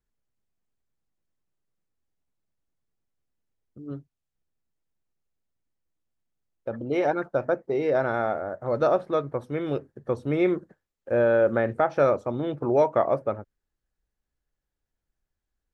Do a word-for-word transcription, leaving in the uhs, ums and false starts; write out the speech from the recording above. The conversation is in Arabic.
مم. طب ليه انا استفدت ايه؟ انا هو ده اصلا تصميم تصميم آه ما ينفعش اصممه في الواقع اصلا.